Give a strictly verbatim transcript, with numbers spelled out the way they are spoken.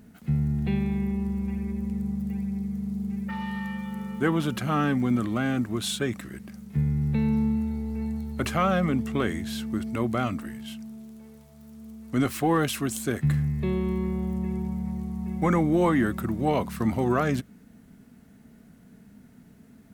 There was a time when the land was sacred, a time and place with no boundaries, when the forests were thick, when a warrior could walk from horizon